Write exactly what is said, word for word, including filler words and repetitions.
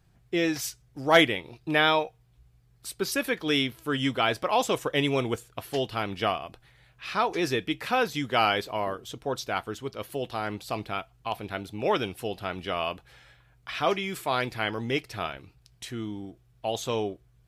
is writing. Now, specifically for you guys, but also for anyone with a full-time job, how is it, because you guys are support staffers with a full-time, sometimes, oftentimes more than full-time job, how do you find time or make time to also